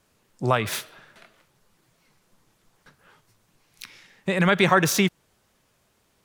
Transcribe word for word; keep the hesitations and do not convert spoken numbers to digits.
life. And it might be hard to see